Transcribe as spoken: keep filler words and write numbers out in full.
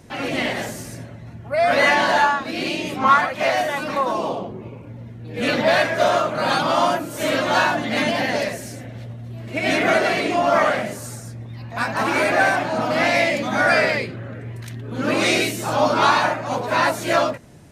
Rueda B. Marquez Franco, Gilberto Ramon Silva Menendez, Kimberly Morris, Akira Monet Murray, Luis Omar Ocasio